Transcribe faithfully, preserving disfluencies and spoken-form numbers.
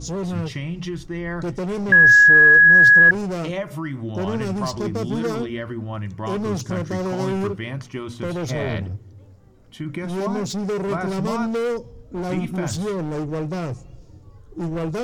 some changes there. Que tenemos eh, nuestra vida everyone, and probably literally everyone in Broncos country calling for Vance Joseph's head. To guess what? Last month, la inclusión, la igualdad. Igualdad